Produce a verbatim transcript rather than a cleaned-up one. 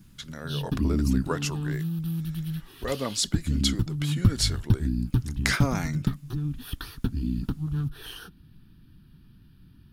scenario or politically retrograde. Rather, I'm speaking to the punitively kind.